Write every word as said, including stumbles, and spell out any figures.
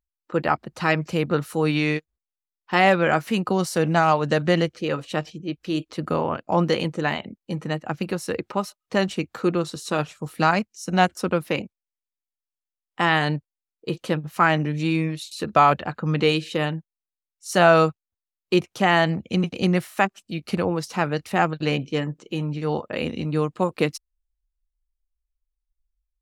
put up a timetable for you. However, I think also now with the ability of ChatGPT to go on the internet, internet, I think also it potentially could also search for flights and that sort of thing. And it can find reviews about accommodation. So it can, in in effect, you can almost have a travel agent in your in, in your pocket.